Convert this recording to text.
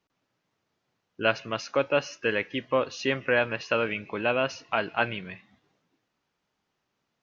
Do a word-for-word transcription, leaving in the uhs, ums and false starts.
Las mascotas del equipo siempre han estado vinculadas al anime.